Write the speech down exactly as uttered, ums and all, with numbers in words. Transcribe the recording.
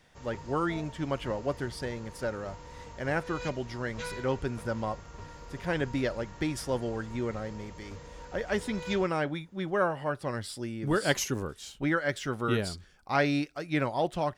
like worrying too much about what they're saying, et cetera. And after a couple drinks, it opens them up to kind of be at like base level where you and I may be. I, I think you and I, we, we wear our hearts on our sleeves. We're extroverts. We are extroverts. Yeah. I, you know, I'll talk